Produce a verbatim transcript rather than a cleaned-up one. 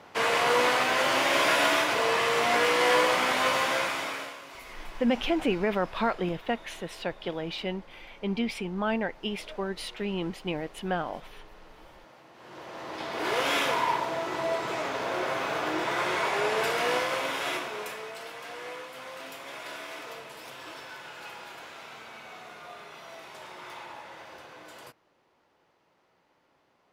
The Mackenzie River partly affects this circulation, inducing minor eastward streams near its mouth.